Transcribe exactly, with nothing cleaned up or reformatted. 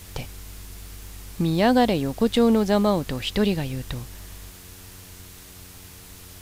って見やがれ横丁のざまおと一人が言うと、